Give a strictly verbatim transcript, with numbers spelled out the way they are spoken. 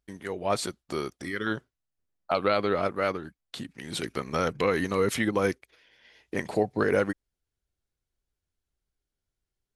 and go watch it at the theater. I'd rather I'd rather keep music than that. But you know, if you like incorporate every